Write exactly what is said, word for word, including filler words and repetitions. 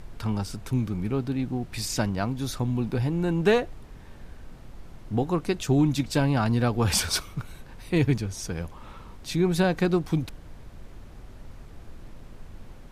부탄가스 등도 밀어드리고 비싼 양주 선물도 했는데 뭐 그렇게 좋은 직장이 아니라고 해서 헤어졌어요. 지금 생각해도 분